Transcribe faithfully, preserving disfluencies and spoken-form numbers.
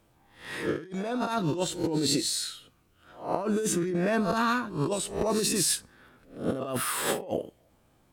Remember God's promises. Always remember God's promises. Number four,